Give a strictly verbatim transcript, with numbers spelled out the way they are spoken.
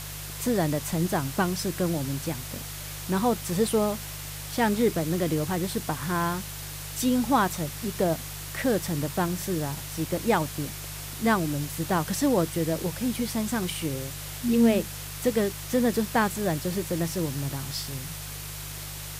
自然的成长方式跟我们讲的，然后只是说像日本那个流派就是把它精化成一个课程的方式啊，几个要点让我们知道。可是我觉得我可以去山上学，因为这个真的就是大自然，就是真的是我们的老师。